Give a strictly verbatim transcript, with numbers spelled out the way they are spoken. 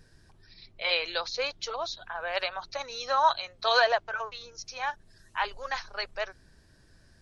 Eh, los hechos, a ver, hemos tenido en toda la provincia algunas repercusiones